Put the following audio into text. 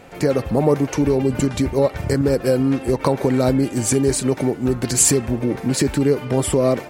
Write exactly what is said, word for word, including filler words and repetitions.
teɗo Mamadou Touré omo joddiɗo e meɗen yo kanko laami jeunesse nokku mo noddete Sebbougou. Monsieur Touré, bonsoir.